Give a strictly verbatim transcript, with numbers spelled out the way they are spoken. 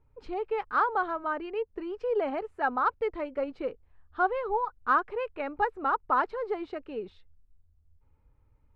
છે કે આ મહામારીની ત્રીજી લહેર સમાપ્ત થઈ ગઈ છે. હવે હું આખરે કેમ્પસમાં પાછો જઈ શકીશ.